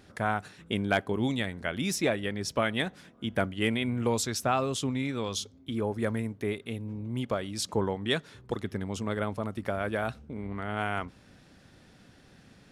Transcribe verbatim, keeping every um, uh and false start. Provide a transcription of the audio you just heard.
acá en La Coruña, en Galicia y en España, y también en los Estados Unidos y obviamente en mi país, Colombia, porque tenemos una gran fanaticada allá, una...